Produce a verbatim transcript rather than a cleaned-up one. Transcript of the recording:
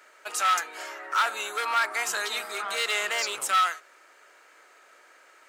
I be with my gangster, you can get it anytime.